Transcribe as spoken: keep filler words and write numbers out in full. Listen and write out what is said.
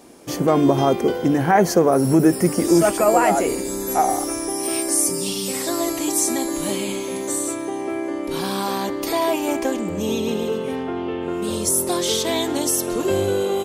Śpiewam багато і нехай все у вас буде тільки у шоколаді. Сніг летить з небес, падає до дні, місто ще не спить.